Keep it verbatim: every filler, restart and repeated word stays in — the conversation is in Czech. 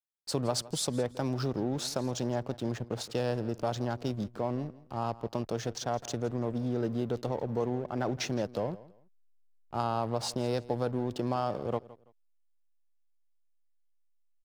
Jsou dva způsoby, jak tam můžu růst, samozřejmě jako tím, že prostě vytvářím nějaký výkon a potom to, že třeba přivedu nový lidi do toho oboru a naučím je to a vlastně je povedu těma rokama